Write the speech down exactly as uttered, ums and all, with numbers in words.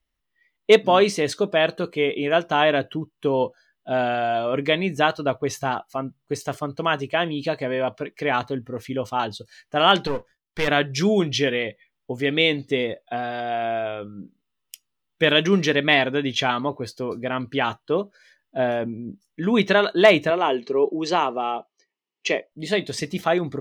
E poi mm. si è scoperto che in realtà era tutto uh, organizzato da questa, fan- questa fantomatica amica che aveva pre- creato il profilo falso. Tra l'altro, per aggiungere ovviamente uh, per raggiungere merda, diciamo, questo gran piatto, uh, lui tra- lei tra l'altro usava, cioè di solito se ti fai un